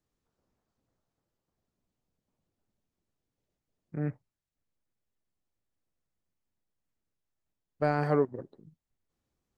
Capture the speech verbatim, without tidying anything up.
مم. بقى حلو برضه.